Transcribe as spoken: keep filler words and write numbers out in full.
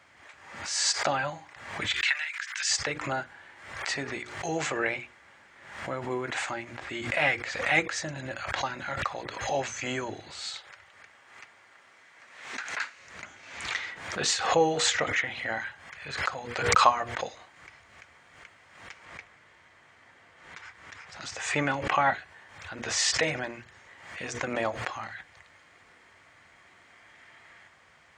style which connects the stigma to the ovary, where we would find the eggs. Eggs in a plant are called ovules. This whole structure here is called the carpel. That's the female part, and the stamen is the male part.